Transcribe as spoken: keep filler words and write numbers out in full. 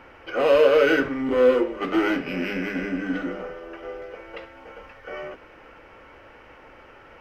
time of the year.